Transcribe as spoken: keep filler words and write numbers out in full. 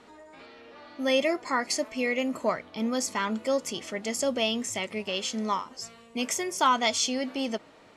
Later, Parks appeared in court and was found guilty for disobeying segregation laws. Nixon saw that she would be the